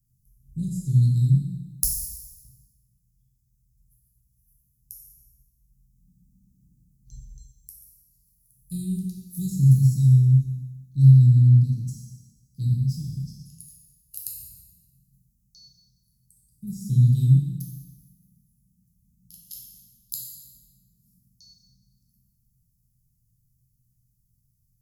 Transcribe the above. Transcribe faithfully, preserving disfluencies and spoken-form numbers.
Let's do it again. And this is the sound letting you know that it's getting charged. Let's do it again.